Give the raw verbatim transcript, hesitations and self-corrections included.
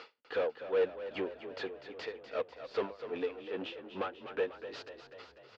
Cause when you to up some relationship, much better.